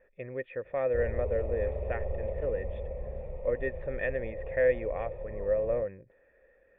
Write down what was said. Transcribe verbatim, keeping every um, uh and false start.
in which your father and mother lived, sacked and pillaged? Or did some enemies carry you off when you were alone?